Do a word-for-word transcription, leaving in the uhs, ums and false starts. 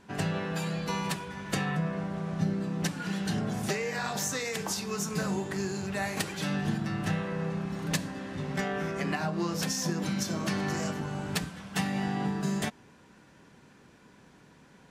They all said she was a no good angel, and I was a silver-tongued devil.